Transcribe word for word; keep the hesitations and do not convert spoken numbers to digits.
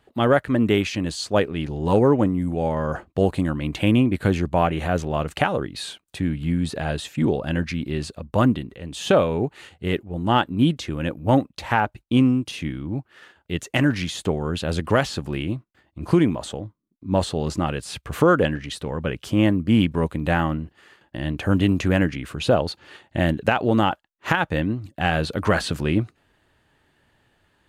My recommendation is slightly lower when you are bulking or maintaining because your body has a lot of calories to use as fuel. Energy is abundant, and so it will not need to, and it won't tap into its energy stores as aggressively, including muscle. Muscle is not its preferred energy store, but it can be broken down and turned into energy for cells, and that will not happen as aggressively